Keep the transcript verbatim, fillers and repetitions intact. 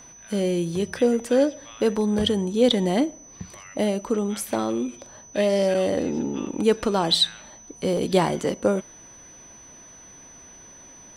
e, yıkıldı ve bunların yerine e, kurumsal e, yapılar e, geldi. Böyle